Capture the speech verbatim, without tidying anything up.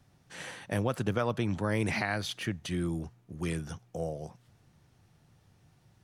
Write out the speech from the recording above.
and what the developing brain has to do with all